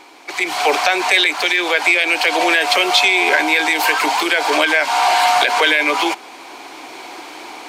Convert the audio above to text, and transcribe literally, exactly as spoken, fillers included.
Importante en la historia educativa de nuestra comuna de Chonchi a nivel de infraestructura, como es la, la escuela de Notú.